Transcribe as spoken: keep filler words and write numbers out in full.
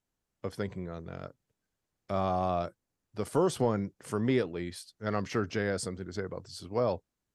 of thinking on that. Uh, the first one, for me at least, and I'm sure Jay has something to say about this as well,